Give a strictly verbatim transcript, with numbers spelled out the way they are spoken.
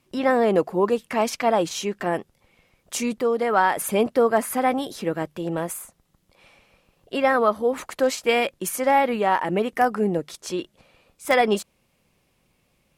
イランへの攻撃開始からいっしゅうかん、中東では戦闘がさらに広がっています。イランは報復としてイスラエルやアメリカ軍の基地、さらに